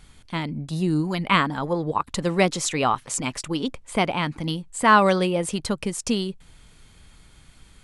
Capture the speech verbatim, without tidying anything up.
"And you and Anna will walk to the registry office next week," said Anthony sourly as he took his tea.